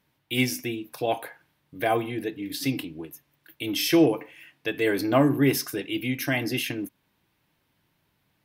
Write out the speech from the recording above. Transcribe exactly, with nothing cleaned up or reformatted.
is the clock value that you're syncing with. In short, that there is no risk that if you transition